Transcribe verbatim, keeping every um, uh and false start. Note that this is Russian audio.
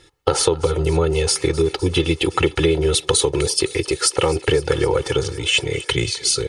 Особое внимание следует уделить укреплению способности этих стран преодолевать различные кризисы.